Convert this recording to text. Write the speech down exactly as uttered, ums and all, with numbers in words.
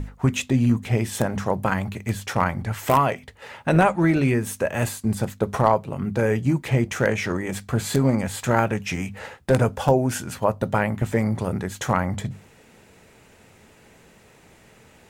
which the U K Central Bank is trying to fight. And that really is the essence of the problem. The U K Treasury is pursuing a strategy that opposes what the Bank of England is trying to do.